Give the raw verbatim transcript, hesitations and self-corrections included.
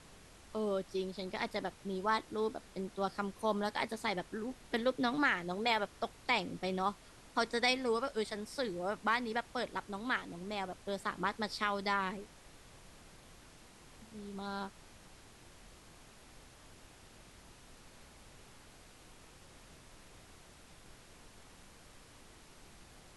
เออจริงฉันก็อาจจะแบบมีวาดรูปแบบเป็นตัวคำคมแล้วก็อาจจะใส่แบบรูปเป็นรูปน้องหมาน้องแมวแบบตกแต่งไปเนาะเขาจะได้รู้ว่าแบบเออฉันสื่อว่าแบบบ้านนี้แบบเปิดรับน้องหมาน้องแมวแบบเออสามารถมาเช่าได้ดีมาก